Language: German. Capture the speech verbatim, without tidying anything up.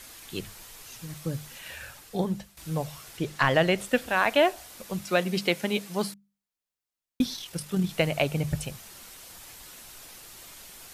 geht. Sehr gut. Und noch die allerletzte Frage, und zwar, liebe Stefanie, was ich, dass du nicht deine eigene Patientin?